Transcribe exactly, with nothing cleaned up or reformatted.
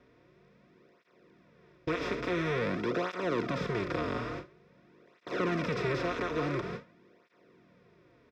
이 새끼 누가 하면 어떻습니까? 그러니까 제사하라고 하는